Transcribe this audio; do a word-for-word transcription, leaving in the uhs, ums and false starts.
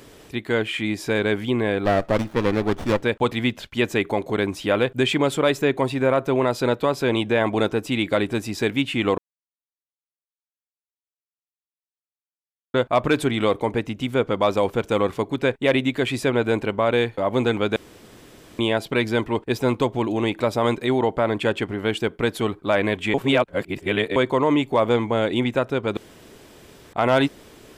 și se revine la tarifele negociate potrivit pieței concurențiale, deși măsura este considerată una sănătoasă în ideea îmbunătățirii calității serviciilor, a prețurilor competitive pe baza ofertelor făcute, ea ridică și semne de întrebare, având în vedere România, spre exemplu, este în topul unui clasament european în ceea ce privește prețul la energie. Economic, o avem invitată pe analiza